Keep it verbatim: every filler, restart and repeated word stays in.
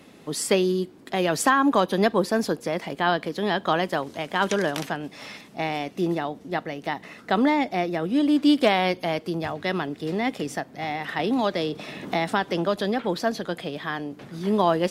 四誒、呃、由三個進一步申述者提交嘅，其中有一個咧就誒、呃、交咗兩份誒、呃、電郵入嚟嘅。咁咧誒由於呢啲嘅誒電郵嘅文件咧，其實誒喺、呃、我哋誒、呃、法定個進一步申述嘅期限以外嘅